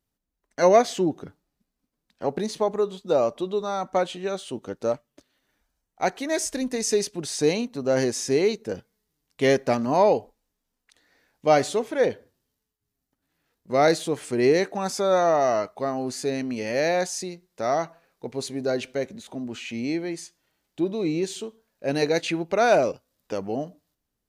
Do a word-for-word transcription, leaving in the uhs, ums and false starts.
é o açúcar. É o principal produto dela, tudo na parte de açúcar, tá? Aqui nesse trinta e seis por cento da receita, que é etanol, vai sofrer. Vai sofrer com essa, com o I C M S, tá? Com a possibilidade de P E C dos combustíveis. Tudo isso é negativo para ela, tá bom?